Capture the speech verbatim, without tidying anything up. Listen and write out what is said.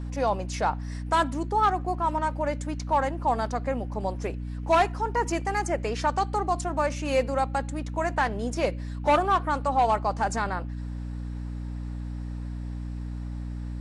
অমিত শাহ তার দ্রুত আরোগ্য কামনা করে টুইট করেন কর্ণাটকের মুখ্যমন্ত্রী। কয়েক ঘন্টা যেতে না যেতেই সাতাত্তর বছর বয়সী ইয়েদুরাপ্পা টুইট করে তার নিজের করোনা আক্রান্ত হওয়ার কথা জানান।